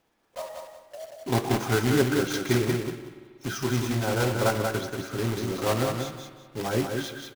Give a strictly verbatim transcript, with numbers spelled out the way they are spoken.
La confraria Cresquer és originària en branques diferents de dones, laics,